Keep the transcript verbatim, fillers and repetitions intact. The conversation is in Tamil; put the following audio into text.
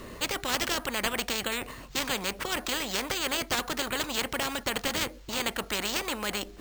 இந்த பாதுகாப்பு நடவடிக்கைகள் எங்கள் நெட்வொர்க்கில் எந்த இணைய தாக்குதல்களும் ஏற்படாமல் தடுத்தது எனக்கு பெரிய நிம்மதி.